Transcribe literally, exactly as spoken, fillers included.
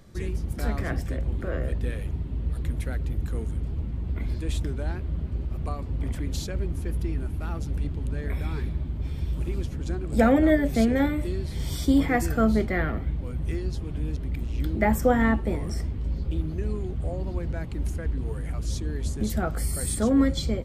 sarcastic, but a day are contracting COVID. In addition to that, about between seven fifty and a thousand people a day are dying. When he was presented with y'all know the thing though, he has COVID down. Well, it is what it is because you. That's what happens. He knew all the way back in February how serious this crisis was. He talks so much shit.